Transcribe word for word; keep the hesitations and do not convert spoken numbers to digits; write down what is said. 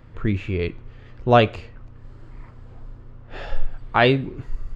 appreciate. Like, I